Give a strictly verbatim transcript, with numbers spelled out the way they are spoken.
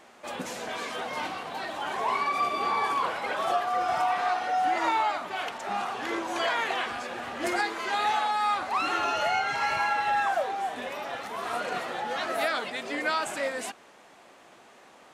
Yo, did you not say this?